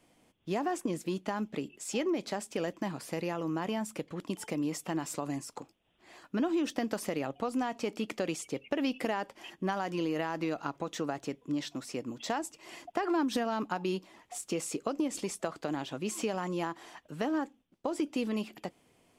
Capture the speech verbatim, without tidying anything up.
Ja vás dnes vítam pri siedmej časti letného seriálu Mariánske pútnické miesta na Slovensku. Mnohí už tento seriál poznáte, tí, ktorí ste prvýkrát naladili rádio a počúvate dnešnú siedmu časť, tak vám želám, aby ste si odniesli z tohto nášho vysielania veľa pozitívnych tak